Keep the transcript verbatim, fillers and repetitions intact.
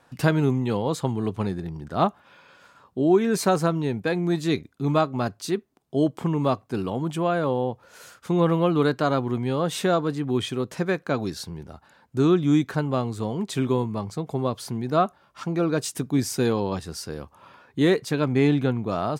비타민 음료 선물로 보내드립니다. 오일사삼 님 백뮤직 음악 맛집 오픈 음악들 너무 좋아요. 흥얼흥얼 노래 따라 부르며 시아버지 모시러 태백 가고 있습니다. 늘 유익한 방송 즐거운 방송 고맙습니다. 한결같이 듣고 있어요 하셨어요. 예, 제가 매일견과